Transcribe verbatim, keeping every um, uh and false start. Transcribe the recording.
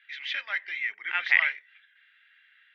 Some shit like that, yeah. But if okay. it's like,